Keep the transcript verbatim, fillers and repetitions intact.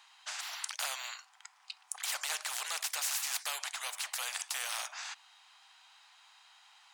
Ähm, ich habe mich halt gewundert, dass es dieses Biopic überhaupt gibt, weil der